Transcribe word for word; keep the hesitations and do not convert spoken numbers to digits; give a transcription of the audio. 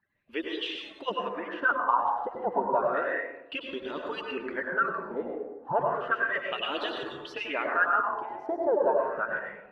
विदेशियों को हमेशा आश्चर्य होता है कि बिना कोई दुर्घटना हुए हर दिशा में अराजक रूप से यातायात कैसे चलता रहता है।